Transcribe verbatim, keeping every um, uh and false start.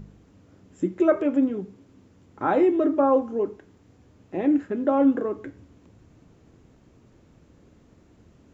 Cyclop Avenue, I Mirbaud Road, and Hendon Road.